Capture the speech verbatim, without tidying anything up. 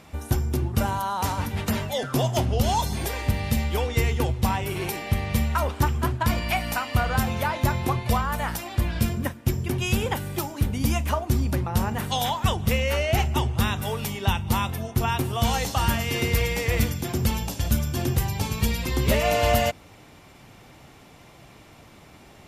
สุราโอ้โหโอ้โหโยเยโยไปเอ้าฮ่าฮ่าเอ๊ะทำอะไรย้ายยักษ์ควักคว้าน่ะนะกิ๊กกี้นะดูให้ดีเขามีใบมานะอ๋อเอ้าเฮ้เอ้าหาเขาลีลาดพากูคลางลอยไปเย้